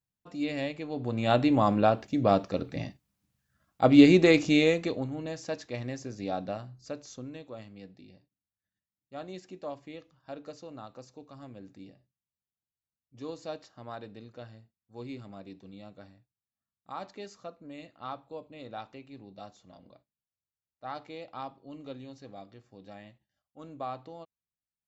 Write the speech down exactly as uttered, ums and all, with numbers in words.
یہ ہے کہ وہ بنیادی معاملات کی بات کرتے ہیں۔ اب یہی دیکھیے کہ انہوں نے سچ کہنے سے زیادہ سچ سننے کو اہمیت دی ہے، یعنی اس کی توفیق ہر کس و ناکس کو کہاں ملتی ہے۔ جو سچ ہمارے دل کا ہے وہی ہماری دنیا کا ہے۔ آج کے اس خط میں آپ کو اپنے علاقے کی رودات سناؤں گا تاکہ آپ ان گلیوں سے واقف ہو جائیں، ان باتوں